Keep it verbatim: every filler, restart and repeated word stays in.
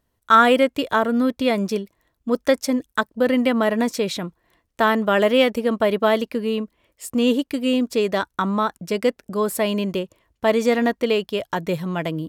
ആയിരത്തിഅറുന്നൂറ്റിഅഞ്ചിൽ മുത്തച്ഛൻ അക്ബറിന്റെ മരണശേഷം, താൻ വളരെയധികം പരിപാലിക്കുകയും സ്നേഹിക്കുകയും ചെയ്ത അമ്മ ജഗത് ഗോസൈനിന്റെ പരിചരണത്തിലേക്ക് അദ്ദേഹം മടങ്ങി.